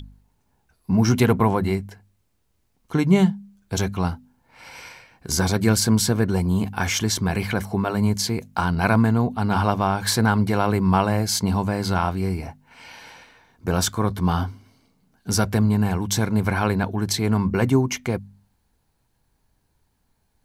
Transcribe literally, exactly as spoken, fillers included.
Můžu tě doprovodit? Klidně, řekla. Zařadil jsem se vedle ní a šli jsme rychle v chumelenici a na ramenou a na hlavách se nám dělaly malé sněhové závěje. Byla skoro tma. Zatemněné lucerny vrhaly na ulici jenom bledoučké